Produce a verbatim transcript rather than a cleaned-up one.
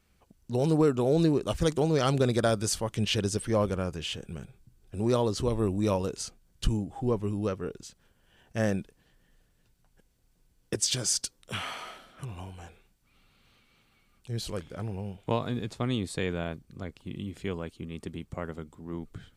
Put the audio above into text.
The only way, the only way, I feel like the only way I'm going to get out of this fucking shit is if we all get out of this shit, man. And we all is whoever we all is. To whoever, whoever is. And it's just, I don't know, man. It's like, I don't know. Well, and it's funny you say that, like, you, you feel like you need to be part of a group